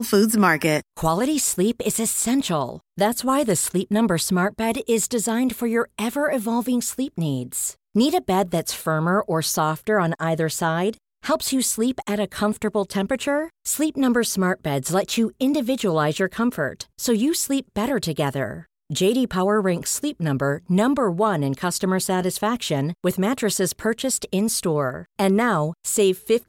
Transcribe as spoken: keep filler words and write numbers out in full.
Foods Market. Quality sleep is essential. That's why the Sleep Number Smart Bed is designed for your ever-evolving sleep needs. Need a bed that's firmer or softer on either side? Helps you sleep at a comfortable temperature? Sleep Number Smart Beds let you individualize your comfort, so you sleep better together. J D Power ranks Sleep Number number one in customer satisfaction with mattresses purchased in-store. And now, save fifty